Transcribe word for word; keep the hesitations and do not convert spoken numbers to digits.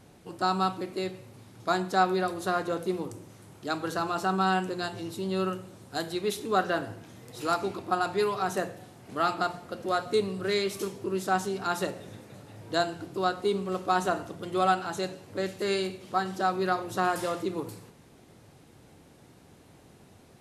Utama P T Pancawira Usaha Jawa Timur yang bersama-sama dengan Insinyur Haji Wisnuwardana selaku Kepala Biro Aset merangkap Ketua Tim Restrukturisasi Aset dan Ketua Tim Pelepasan atau Penjualan Aset P T Pancawira Usaha Jawa Timur